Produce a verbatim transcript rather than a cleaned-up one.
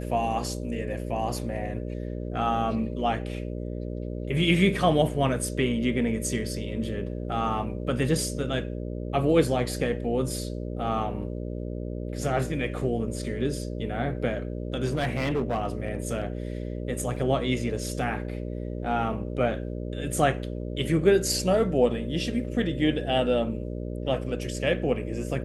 fast. Yeah, they're fast, man. Um, like if you if you come off one at speed, you're gonna get seriously injured. Um, but they're just like I've always liked skateboards. Um, because I just think they're cooler than scooters, you know. But, but there's no handlebars, man. So it's like a lot easier to stack. Um, but it's like if you're good at snowboarding, you should be pretty good at um like electric skateboarding because it's like